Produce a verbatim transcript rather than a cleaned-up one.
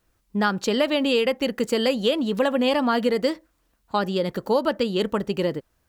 நாம் செல்ல வேண்டிய இடத்திற்குச் செல்ல ஏன் இவ்வளவு நேரம் ஆகிறது? அது எனக்கு கோபத்தை ஏற்படுத்துகிறது.